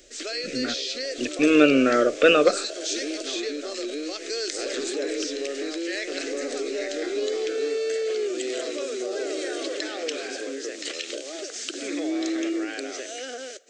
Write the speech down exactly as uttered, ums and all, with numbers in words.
الاثنين من ربنا بقى.